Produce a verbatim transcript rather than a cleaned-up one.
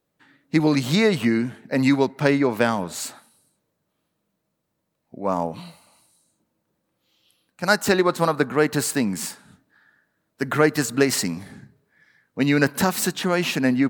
He will hear you and you will pay your vows. Wow. Can I tell you what's one of the greatest things? The greatest blessing. When you're in a tough situation and you